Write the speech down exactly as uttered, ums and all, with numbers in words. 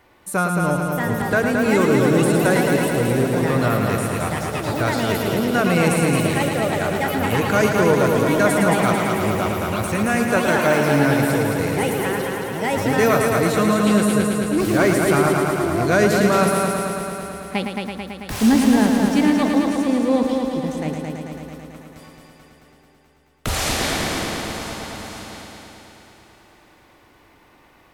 さんのふたりによるニュース対決ということなんですが、果たしてどんな名推理、名回答が飛び出すのか、目が離せない戦いになりそうです。それでは最初のニュース、平井さんお願いします。はい、まずはこちらの音声をお聞きください。